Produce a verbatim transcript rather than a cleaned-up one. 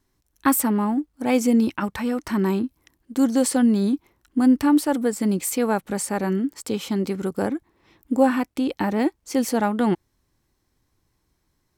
आसामाव रायजोनि आवथायाव थानाय दूरदर्शननि मोनथाम सार्वजनिक सेवा प्रसारण स्टेशन डिब्रूगढ़, गुवाहाटी आरो सिलचरआव दङ।